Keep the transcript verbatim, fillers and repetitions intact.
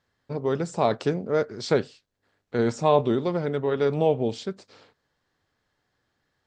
Daha böyle sakin ve şey, e, sağduyulu ve hani böyle no bullshit.